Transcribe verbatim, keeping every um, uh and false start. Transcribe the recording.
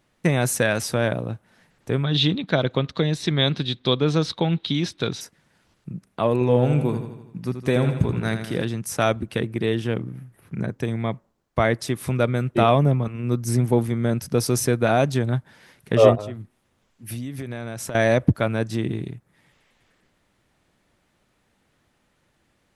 tem acesso a ela. Então imagine, cara, quanto conhecimento de todas as conquistas ao longo do tempo, né, que a gente sabe que a igreja, né, tem uma parte fundamental, né, mano, no desenvolvimento da sociedade, né, que a gente Aham. vive, né, nessa época, né, de